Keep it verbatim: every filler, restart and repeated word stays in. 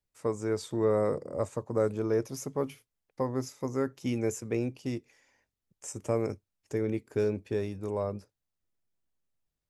fazer a sua a faculdade de letras, você pode talvez fazer aqui, né? Se bem que você tá, na- tem Unicamp aí do lado.